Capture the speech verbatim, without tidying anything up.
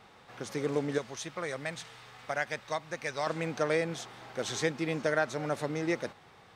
que estiguin el millor possible i almenys per aquest cop que dormin calents, que se sentin integrats en una família.